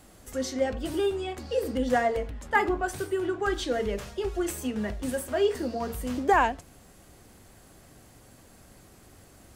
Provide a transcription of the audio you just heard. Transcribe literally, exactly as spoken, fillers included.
Слышали объявление и сбежали. Так бы поступил любой человек, импульсивно, из-за своих эмоций. Да.